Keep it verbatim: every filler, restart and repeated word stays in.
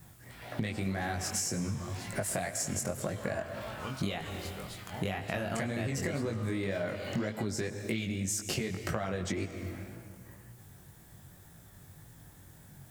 making masks and effects and stuff like that. Yeah, yeah. Kind of, he's kind of like the uh, requisite eighties kid prodigy.